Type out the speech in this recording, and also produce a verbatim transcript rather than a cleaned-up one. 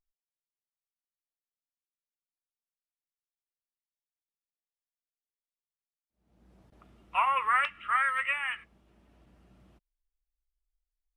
All right, try her again.